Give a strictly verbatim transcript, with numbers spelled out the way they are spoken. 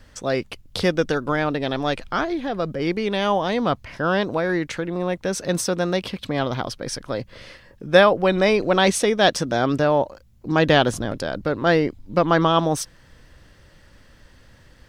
like kid that they're grounding, and I'm like, I have a baby now. I am a parent. Why are you treating me like this? And so then they kicked me out of the house, basically. They'll when they when I say that to them, they'll my dad is now dead, but my but my mom will